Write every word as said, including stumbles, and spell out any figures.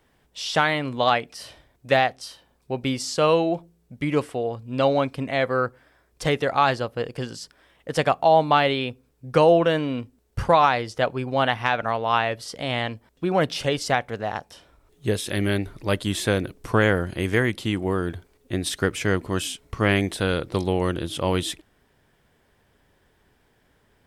shining light that will be so beautiful no one can ever take their eyes off it, because it's, it's like an almighty golden prize that we want to have in our lives, and we want to chase after that. Yes, amen. Like you said, prayer, a very key word in Scripture. Of course, praying to the Lord is always